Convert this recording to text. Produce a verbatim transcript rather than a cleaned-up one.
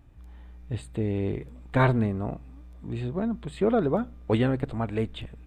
este carne, ¿no? Dices, bueno, pues sí, ahora le va, o ya no hay que tomar leche.